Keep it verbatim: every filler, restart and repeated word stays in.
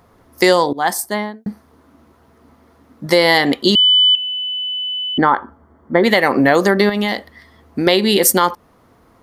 feel less than, then even not, maybe they don't know they're doing it. Maybe it's not